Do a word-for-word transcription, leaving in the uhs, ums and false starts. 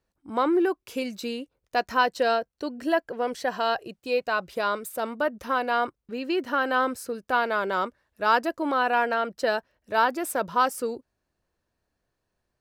Mamluk Khilji तथा च तुघ्लक् वंशः इत्येताभ्यां सम्बद्धानां विविधानां सुल्तानानां, राजकुमाराणां च राजसभासु